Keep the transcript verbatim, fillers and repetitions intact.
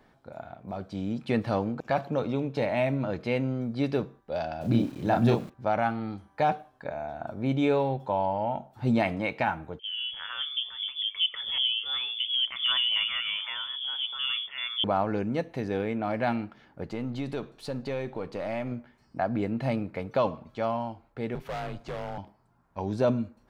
báo chí truyền thống các nội dung trẻ em ở trên YouTube uh, bị lạm dụng và rằng các uh, video có hình ảnh nhạy cảm của báo lớn nhất thế giới nói rằng ở trên YouTube sân chơi của trẻ em đã biến thành cánh cổng cho pedophile, cho ấu dâm.